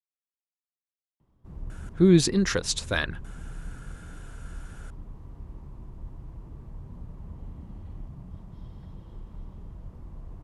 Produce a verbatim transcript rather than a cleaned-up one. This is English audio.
Whose interest, then?